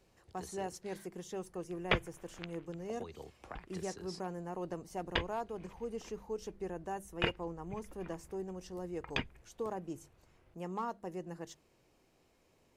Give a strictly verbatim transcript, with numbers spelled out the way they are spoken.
Пасля смерці Крышеўскага з'яўляецца старшынёй бэ эн ер і, як выбраны народам сябра ўраду, адыходзячы хоча перадаць свае паўнамоцтвы дастойнаму чалавеку. Што рабіць? Няма адпаведнага